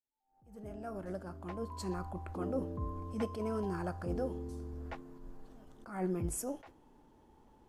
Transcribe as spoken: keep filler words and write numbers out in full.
ಇದನ್ನೆಲ್ಲ ಒರಳಿಗೆ ಹಾಕ್ಕೊಂಡು ಚೆನ್ನಾಗಿ ಕುಟ್ಕೊಂಡು ಇದಕ್ಕೇ ಒಂದು ನಾಲ್ಕೈದು ಕಾಳುಮೆಣಸು,